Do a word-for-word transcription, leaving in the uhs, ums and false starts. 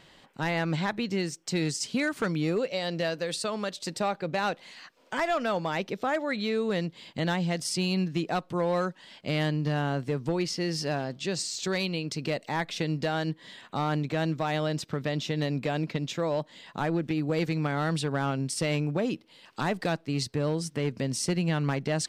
I am happy to to hear from you, and uh, there's so much to talk about. I don't know, Mike, if I were you and, and I had seen the uproar and uh, the voices uh, just straining to get action done on gun violence prevention and gun control, I would be waving my arms around saying, wait, I've got these bills. They've been sitting on my desk